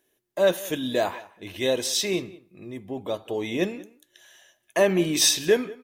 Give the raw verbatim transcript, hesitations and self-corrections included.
Afellaḥ gar sin n ibugaṭuten am yislem